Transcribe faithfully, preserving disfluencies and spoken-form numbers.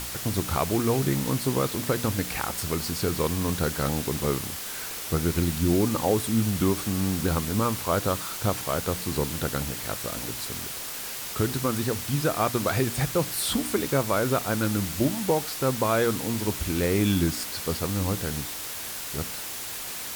so Carbo-Loading und sowas und vielleicht noch eine Kerze, weil es ist ja Sonnenuntergang und weil, weil wir Religion ausüben dürfen. Wir haben immer am Freitag, Karfreitag zu Sonnenuntergang eine Kerze angezündet. Könnte man sich auf diese Art und Weise, jetzt hat doch zufälligerweise einer eine Boombox dabei und unsere Playlist. Was haben wir heute eigentlich?